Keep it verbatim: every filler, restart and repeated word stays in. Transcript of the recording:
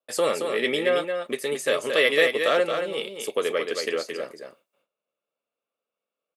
そうなんだよね。で、みんな別にさ、本当はやりたいことあるのに、そこでバイトしてるわけじゃん。